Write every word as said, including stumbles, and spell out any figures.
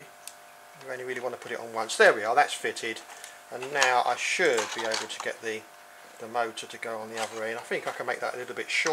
You only really want to put it on once. There we are, that's fitted, and now I should be able to get the, the motor to go on the other end. I think I can make that a little bit short.